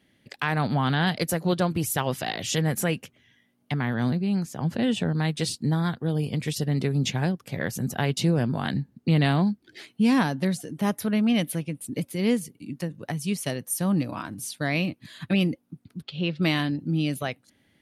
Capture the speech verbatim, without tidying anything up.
I don't wanna. It's like, well, don't be selfish. And it's like, am I really being selfish, or am I just not really interested in doing childcare since I too am one, you know? Yeah, there's, that's what I mean. It's like, it's, it's, it is, as you said, it's so nuanced, right? I mean, caveman me is like,